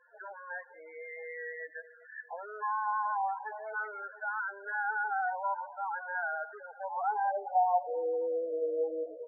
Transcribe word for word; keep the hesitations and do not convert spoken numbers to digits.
مجيد اللهم انفعنا وارفعنا بالقرآن العظيم